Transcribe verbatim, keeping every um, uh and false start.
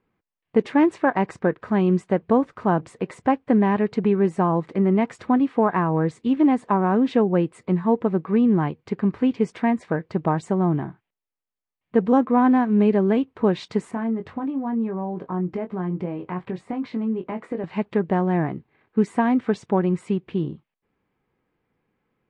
The transfer expert claims that both clubs expect the matter to be resolved in the next twenty-four hours, even as Araujo waits in hope of a green light to complete his transfer to Barcelona. The Blaugrana made a late push to sign the twenty-one-year-old on deadline day after sanctioning the exit of Hector Bellerin, who signed for Sporting C P.